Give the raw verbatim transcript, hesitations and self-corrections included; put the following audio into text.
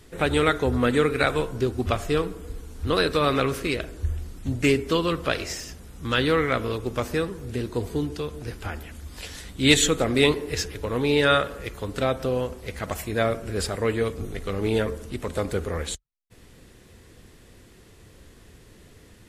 Española con mayor grado de ocupación, no de toda Andalucía, de todo el país, mayor grado de ocupación del conjunto de España. Y eso también es economía, es contrato, es capacidad de desarrollo de economía y, por tanto, de progreso.